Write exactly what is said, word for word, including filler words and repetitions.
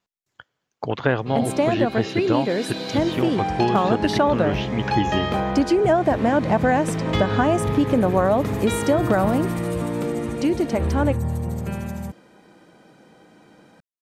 Contrairement au projet précédent, cette mission repose sur des technologies maîtrisées. Did you know that Mount Everest, the highest peak in the world, is still growing? Due to tectonic